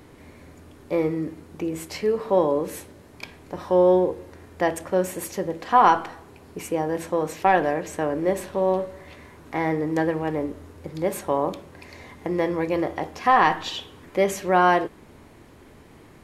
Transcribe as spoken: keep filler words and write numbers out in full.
in these two holes. The hole that's closest to the top, you see how this hole is farther, so in this hole and another one in, in this hole. And then we're going to attach this rod